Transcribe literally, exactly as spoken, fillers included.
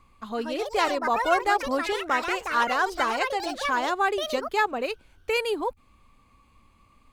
હોઈએ ત્યારે બપોરના ભોજન માટે આરામદાયક અને છાયાવાળી જગ્યા મળે તેની હું